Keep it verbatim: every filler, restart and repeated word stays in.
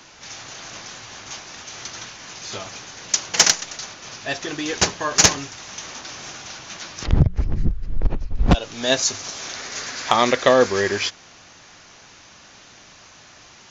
So, that's going to be it for part one. Got a mess of Honda carburetors.